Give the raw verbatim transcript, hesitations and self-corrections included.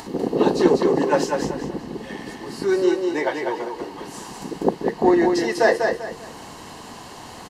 蜂を呼び出したり、無数に根が広がっています。こういう小さい